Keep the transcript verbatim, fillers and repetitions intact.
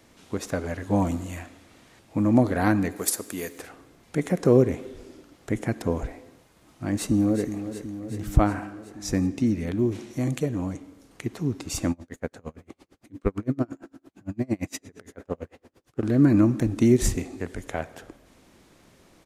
questa vergogna. Un uomo grande questo Pietro, peccatore, peccatore, ma il Signore, Signore, Signore gli fa sentire a lui e anche a noi che tutti siamo peccatori. Il problema non è essere peccatori, il problema è non pentirsi del peccato.